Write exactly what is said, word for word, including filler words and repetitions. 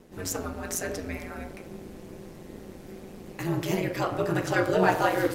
When someone once said to me, like, I don't get it, your book on the color blue, I thought you were